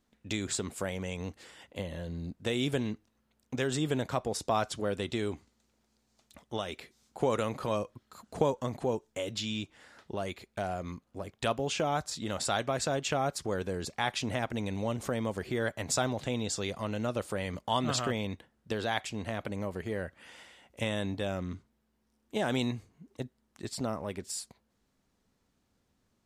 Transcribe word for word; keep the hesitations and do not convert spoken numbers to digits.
do some framing, and they even, there's even a couple spots where they do like quote unquote, quote unquote edgy, like, um, like double shots, you know, side by side shots where there's action happening in one frame over here and simultaneously on another frame on the uh-huh. screen, there's action happening over here. And, um, yeah, I mean, it, it's not like it's